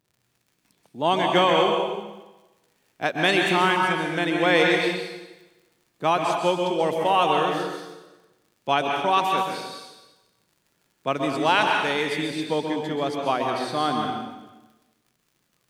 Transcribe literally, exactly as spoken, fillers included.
Long ago, at many times and in many ways, God spoke to our fathers by the prophets. But in these last days, he has spoken to us by his Son,